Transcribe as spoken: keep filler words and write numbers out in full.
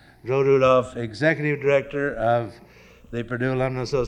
Joe Rudolph, Executive Director of the Purdue Alumni Association.